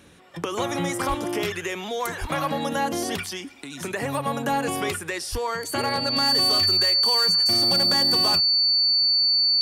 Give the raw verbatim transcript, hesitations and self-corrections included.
But loving me is complicated and more. 말과 몸은 아주 쉽지. 근데 행과 마음은 다른 space that shore. 사랑한다는 말이 썼던 that chorus. 수줍어는 뱉어봐.